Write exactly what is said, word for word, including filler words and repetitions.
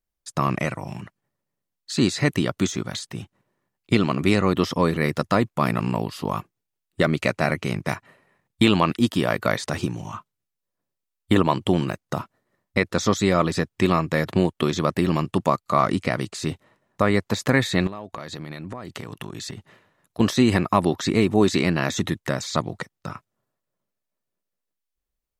staan eroon. Siis heti ja pysyvästi, ilman vieroitusoireita tai painonnousua, ja mikä tärkeintä, ilman ikiaikaista himoa. Ilman tunnetta, että sosiaaliset tilanteet muuttuisivat ilman tupakkaa ikäviksi, tai että stressin laukaiseminen vaikeutuisi, kun siihen avuksi ei voisi enää sytyttää savuketta.